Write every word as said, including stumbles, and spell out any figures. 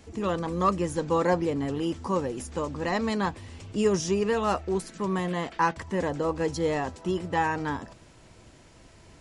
na mnoge zaboravljene likove iz tog vremena i oživela uspomene aktera događaja tih dana.